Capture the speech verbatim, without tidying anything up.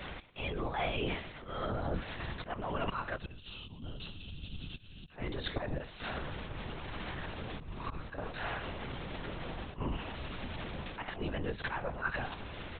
in life. Uh, I don't know what I'm talking about. How do you describe this? I can't even describe a maka.